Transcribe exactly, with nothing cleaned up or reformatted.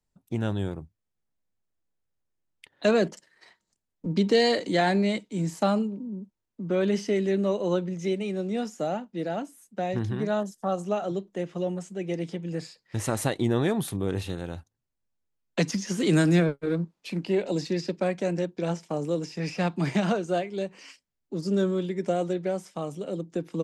inanıyorum. Evet. Bir de yani insan böyle şeylerin ol- olabileceğine inanıyorsa biraz Hı belki hı. biraz fazla alıp depolaması da gerekebilir. Mesela sen inanıyor musun böyle şeylere? Açıkçası inanıyorum. Çünkü alışveriş yaparken de hep biraz fazla alışveriş yapmaya özellikle uzun ömürlü gıdaları biraz fazla alıp